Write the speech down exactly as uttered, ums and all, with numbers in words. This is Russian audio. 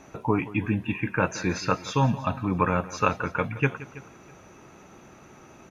такой идентификации с отцом от выбора отца как объект